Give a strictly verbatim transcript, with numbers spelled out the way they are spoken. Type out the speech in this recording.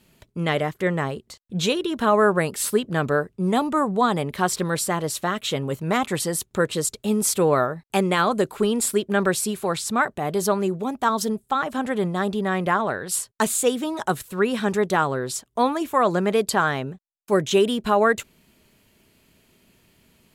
Night after night, J D Power ranks Sleep Number number one in customer satisfaction with mattresses purchased in-store. And now the Queen Sleep Number C four Smart Bed is only one thousand five hundred ninety-nine dollars, a saving of three hundred dollars, only for a limited time. For J D Power